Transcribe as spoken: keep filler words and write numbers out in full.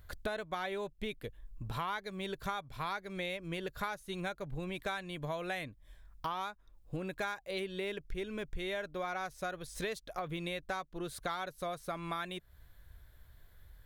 Akhtar biopic 'भाग मिल्खा भाग'मे मिल्खा सिंहक भूमिका निभओलनि आ हुनका एहि लेल फिल्मफेयर द्वारा सर्वश्रेष्ठ अभिनेता पुरस्कार सँ सम्मानित।